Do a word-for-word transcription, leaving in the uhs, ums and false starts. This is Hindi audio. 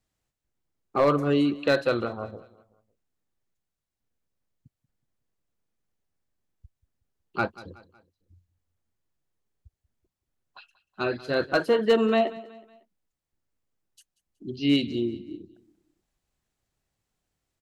और भाई क्या चल रहा है? अच्छा अच्छा अच्छा। जब मैं जी जी जी।